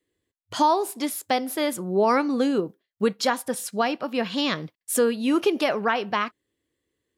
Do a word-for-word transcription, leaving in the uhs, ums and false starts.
Pulse dispenses warm lube with just a swipe of your hand, so you can get right back